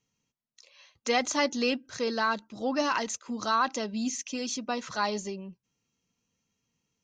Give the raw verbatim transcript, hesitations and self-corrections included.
Derzeit lebt Prälat Brugger als Kurat der Wieskirche bei Freising.